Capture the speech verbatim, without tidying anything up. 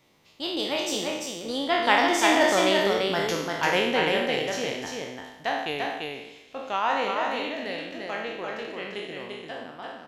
இந்நிகழ்ச்சி நீங்கள் கடந்து சென்ற தொலைவு மற்றும் அடைந்த இடம் என்ன? இப்போ காலையில் பள்ளிக்கூடத்துக்கு ரெண்டு கிலோமீட்டர் நம்ம